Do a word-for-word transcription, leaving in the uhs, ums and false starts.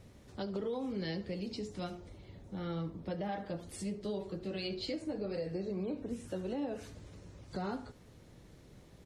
огромное количество э, подарков, цветов, которые я, честно говоря, даже не представляю, как